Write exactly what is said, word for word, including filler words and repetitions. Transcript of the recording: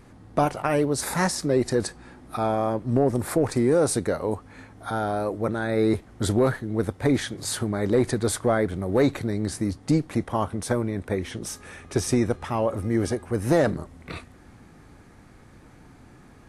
But I was fascinated uh, more than forty years ago uh, when I was working with the patients whom I later described in Awakenings, these deeply Parkinsonian patients, to see the power of music with them.